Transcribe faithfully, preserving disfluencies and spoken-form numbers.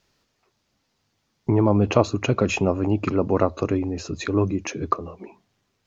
Nie mamy czasu czekać na wyniki laboratoryjnej socjologii czy ekonomii